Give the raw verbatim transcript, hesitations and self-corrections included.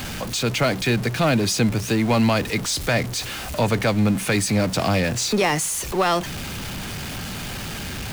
attracted the kind of sympathy one might expect of a government facing up to I S. Yes, well,